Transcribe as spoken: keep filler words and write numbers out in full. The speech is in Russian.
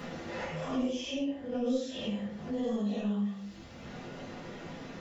Включи русские мелодрамы.